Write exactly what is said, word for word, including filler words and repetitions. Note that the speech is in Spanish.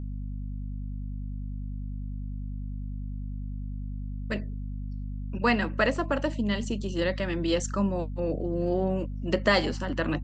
Bueno, bueno, para esa parte final sí quisiera que me envíes como un detalles alternativos